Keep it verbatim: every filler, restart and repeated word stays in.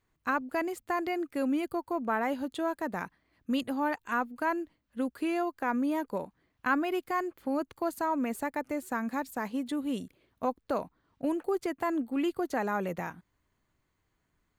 ᱟᱯᱷᱜᱟᱱᱤᱥᱛᱟᱱ ᱨᱮᱱ ᱠᱟᱹᱢᱤᱭᱟᱹ ᱠᱚᱠᱚ ᱵᱟᱰᱟᱭ ᱦᱚᱪᱚ ᱟᱠᱟᱫᱟ ᱢᱤᱫᱦᱚᱲ ᱟᱯᱷᱜᱟᱱ ᱨᱩᱠᱷᱤᱭᱟᱹᱣ ᱠᱟᱹᱢᱤᱭᱟᱹ ᱠᱚ ᱟᱢᱮᱨᱤᱠᱟᱱ ᱯᱷᱟᱹᱫᱽ ᱠᱚ ᱥᱟᱣ ᱢᱮᱥᱟ ᱠᱟᱛᱮ ᱥᱟᱸᱜᱷᱟᱨ ᱥᱟᱹᱦᱤᱡᱩᱦᱤᱭ ᱚᱠᱛᱚ ᱩᱱᱠᱩ ᱪᱮᱛᱟᱱ ᱜᱩᱞᱤ ᱠᱚ ᱪᱟᱞᱟᱣ ᱞᱮᱫᱟ ᱾